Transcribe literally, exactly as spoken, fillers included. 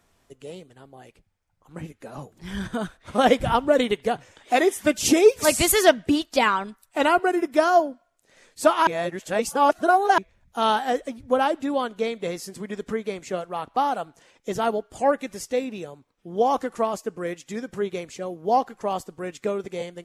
the game, and I'm like, I'm ready to go. like, I'm ready to go. And it's the Chiefs. Like, this is a beatdown. And I'm ready to go. So I uh, what I do on game days, since we do the pregame show at Rock Bottom, is I will park at the stadium, walk across the bridge, do the pregame show, walk across the bridge, go to the game, then